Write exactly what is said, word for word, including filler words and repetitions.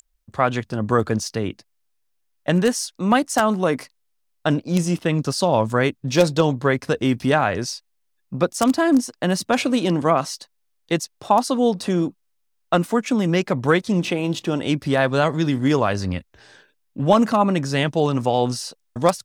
project in a broken state. And this might sound like an easy thing to solve, right? Just don't break the A P Is. But sometimes, and especially in Rust, it's possible to unfortunately make a breaking change to an A P I without really realizing it. One common example involves Rust